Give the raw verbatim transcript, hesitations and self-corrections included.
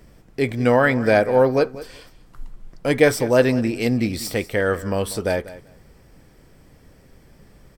ignoring that, or let, I guess letting the indies take care of most of that.